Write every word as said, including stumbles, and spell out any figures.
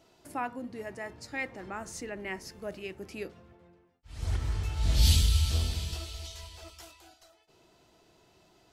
फागुन दुई हजार छयत्तरमा शिलान्यास गरिएको थियो।